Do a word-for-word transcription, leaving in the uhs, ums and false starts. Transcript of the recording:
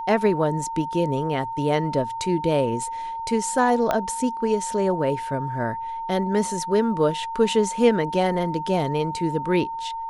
everyone's beginning at the end of two days to sidle obsequiously away from her, and Missus Wimbush pushes him again and again into the breach.